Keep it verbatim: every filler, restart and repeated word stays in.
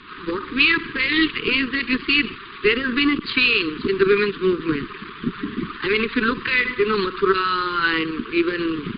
What we have felt is that, you see, there has been a change in the women's movement. I mean, if you look at, you know, Mathura and even